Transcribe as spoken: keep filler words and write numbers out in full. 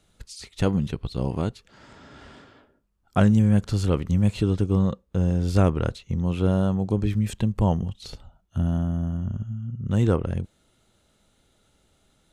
chciałbym cię pocałować, ale nie wiem jak to zrobić, nie wiem jak się do tego e, zabrać i może mogłabyś mi w tym pomóc. E, no i dobra.